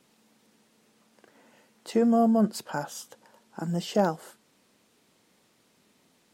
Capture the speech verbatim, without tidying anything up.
Two more months passed, and the shelf